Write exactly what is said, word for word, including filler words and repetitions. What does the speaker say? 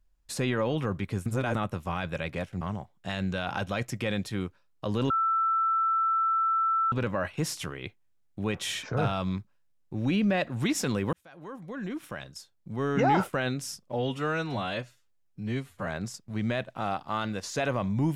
say you're older, because that's not the vibe that I get from Donald. And uh, I'd like to get into a little bit of our history, which sure. um, we met recently. We're we're we're new friends. We're yeah. new friends, older in life, new friends. We met uh, on the set of a movie.